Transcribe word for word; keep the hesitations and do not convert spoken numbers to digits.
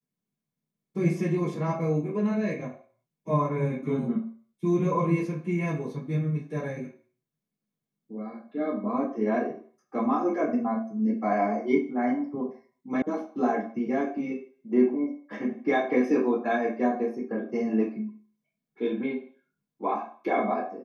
तो इससे जो श्राप है वो भी बना रहेगा, और जो हम्म हम्म। सूर्य और ये सब की है वो सब भी हमें मिलता रहेगा। वाह क्या बात है यार, कमाल का दिमाग तुमने पाया है। एक लाइन तो मैं दस प्लाट दिया कि देखूं क्या कैसे होता है, क्या कैसे करते हैं, लेकिन फिर भी वाह क्या बात है।